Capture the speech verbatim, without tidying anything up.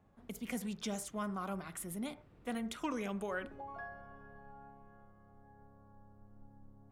it's because we just won Lotto Max, isn't it? Then I'm totally on board.